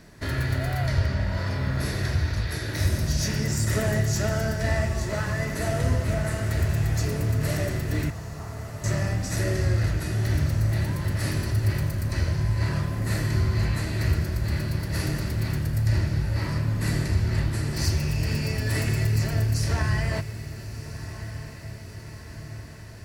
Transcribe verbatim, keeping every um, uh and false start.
She spreads her legs wide open to every taxi.